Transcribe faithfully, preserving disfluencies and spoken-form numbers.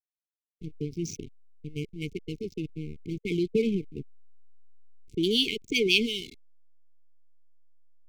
Entonces sí, en, e- en ese caso sí me, me salió, por ejemplo, fui a acceder